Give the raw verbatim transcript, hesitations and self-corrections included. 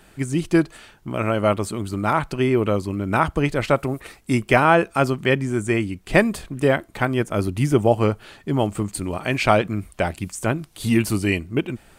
gesichtet. Wahrscheinlich war das irgendwie so ein Nachdreh oder so eine Nachberichterstattung. Egal, also wer diese Serie kennt, der kann jetzt also diese Woche immer um fünfzehn Uhr einschalten. Da gibt es dann Kiel zu sehen. Mit